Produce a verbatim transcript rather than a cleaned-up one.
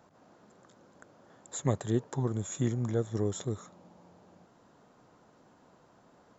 смотреть порнофильм для взрослых